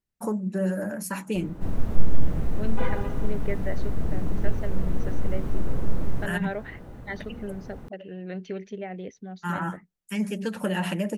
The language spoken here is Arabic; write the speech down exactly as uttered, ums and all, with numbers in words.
خد ساعتين. وانت حمستيني بجد اشوف مسلسل من المسلسلات دي، فانا هروح اشوف المسلسل اللي انتي قلتي لي عليه اسمه عثمان آه. ده. انت تدخلي على الحاجات